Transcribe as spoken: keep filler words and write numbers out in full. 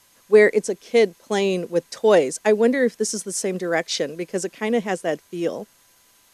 where it's a kid playing with toys. I wonder if this is the same direction, because it kind of has that feel.